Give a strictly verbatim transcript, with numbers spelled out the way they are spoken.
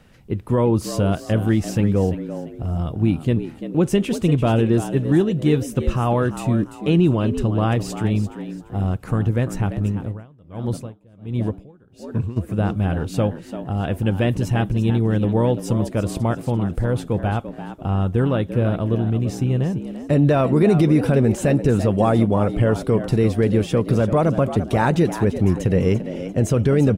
It grows uh, every single uh, week. And what's interesting about it is it really gives the power to anyone to live stream uh, current events happening around them, almost like uh, mini reporters for that matter. So uh, if an event is happening anywhere in the world, someone's got a smartphone and a Periscope app, uh, they're like uh, a little mini C N N. And uh, we're going to give you kind of incentives of why you want a Periscope today's radio show, because I brought a bunch of gadgets with me today. And so during the